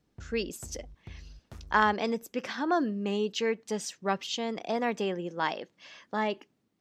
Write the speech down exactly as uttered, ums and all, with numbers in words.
priest. Um, and it's become a major disruption in our daily life. Like,